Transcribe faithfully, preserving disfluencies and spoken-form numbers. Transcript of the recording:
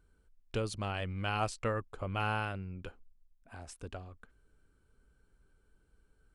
"Does my master command?" asked the dog.